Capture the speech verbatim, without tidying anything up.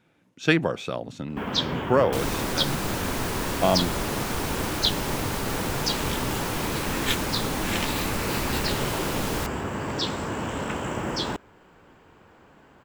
save ourselves and grow. It's, um,